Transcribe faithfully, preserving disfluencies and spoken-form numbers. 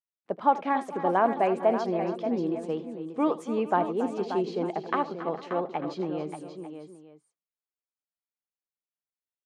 the podcast for the land-based engineering community, brought to you by the Institution of Agricultural Engineers.